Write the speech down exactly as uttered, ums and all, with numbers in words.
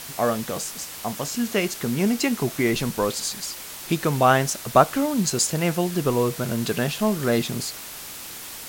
around causes and facilitates community and co-creation processes. He combines a background in sustainable development and international relations